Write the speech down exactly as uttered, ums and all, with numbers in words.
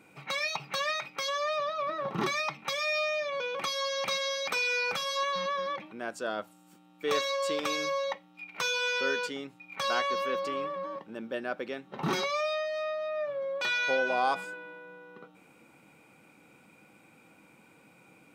And that's a fifteen, thirteen, back to fifteen, and then bend up again. Pull off.